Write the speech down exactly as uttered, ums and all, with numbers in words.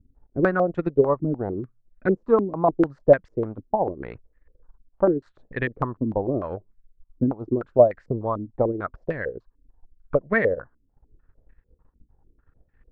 I went on to the door of my room, and still a muffled step seemed to follow me. First, it had come from below, then it was much like someone going upstairs. But where?